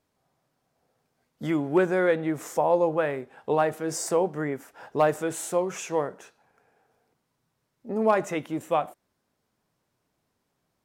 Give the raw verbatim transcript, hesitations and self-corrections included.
You wither and you fall away. Life is so brief. Life is so short. Why take you thought?